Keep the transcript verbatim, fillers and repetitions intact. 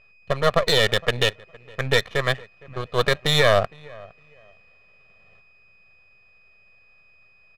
จำได้พระเอกเนี่ยเป็นเด็กเป็นเด็กใช่ไหมดูตัวเตี้ย